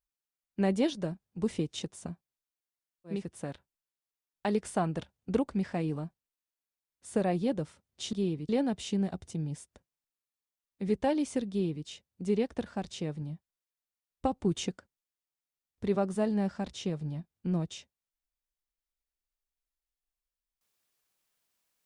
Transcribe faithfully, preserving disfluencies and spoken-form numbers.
Надежда – буфетчица. Офицер. Александр – друг Михаила. Сыроедов – Чьевич, член общины «Оптимист». Виталий Сергеевич – директор харчевни. Попутчик. Привокзальная харчевня. Ночь.